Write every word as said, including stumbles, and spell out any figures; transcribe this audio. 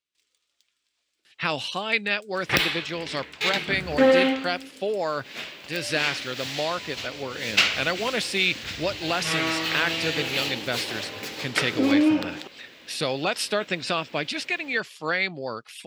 how high net worth individuals are prepping or did prep for disaster, the market that we're in. And I want to see what lessons active and young investors can take away from that. So let's start things off by just getting your framework